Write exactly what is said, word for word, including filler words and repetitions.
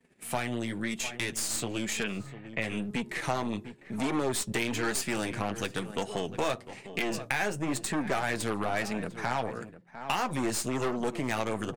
finally reach its solution and become the most dangerous feeling conflict of the whole book is as these two guys are rising to power, obviously they're looking out over the